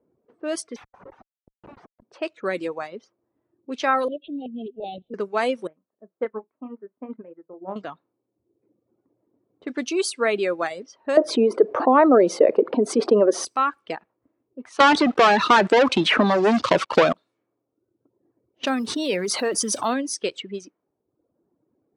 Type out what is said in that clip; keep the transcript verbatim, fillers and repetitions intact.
First, to detect radio waves, which are electromagnetic waves with a wavelength of several tens of centimetres or longer. To produce radio waves, Hertz used a primary circuit consisting of a spark gap excited by a high voltage from a Ruhmkorff coil. Shown here is Hertz's own sketch of his